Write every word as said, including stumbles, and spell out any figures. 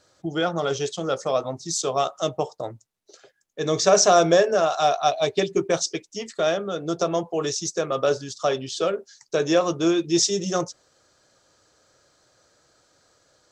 couvert dans la gestion de la flore adventice sera importante. Et donc ça, ça amène à, à, à quelques perspectives quand même, notamment pour les systèmes à base du strat et du sol, c'est-à-dire de, d'essayer d'identifier